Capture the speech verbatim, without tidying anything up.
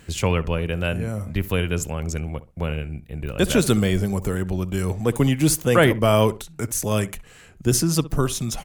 his shoulder blade and then yeah. deflated his lungs and w- went in, into like It's that. Just amazing what they're able to do. Like when you just think right. about, it's like, this is a person's